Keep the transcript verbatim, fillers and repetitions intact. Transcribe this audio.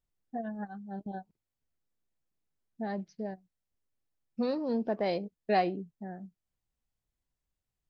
हाँ हाँ हाँ हाँ। हाँ, अच्छा। हम्म हम्म, पता है, फ्राई। हाँ।